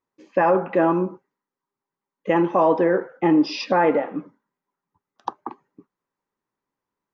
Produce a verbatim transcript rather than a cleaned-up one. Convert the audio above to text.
Foudgum, Den Helder and Schiedam.